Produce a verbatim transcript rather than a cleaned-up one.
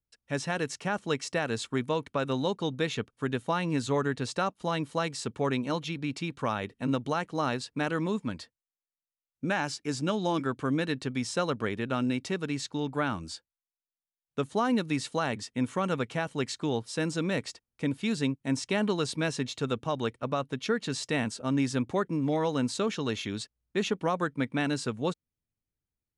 has had its Catholic status revoked by the local bishop for defying his order to stop flying flags supporting L G B T pride and the Black Lives Matter movement. Mass is no longer permitted to be celebrated on nativity school grounds. The flying of these flags in front of a Catholic school sends a mixed, confusing, and scandalous message to the public about the Church's stance on these important moral and social issues, Bishop Robert McManus of Worcester